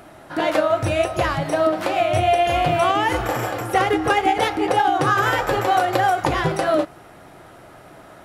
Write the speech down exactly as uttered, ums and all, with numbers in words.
करोगे क्या लोगे, और सर पर रख दो हाथ, बोलो क्या लो।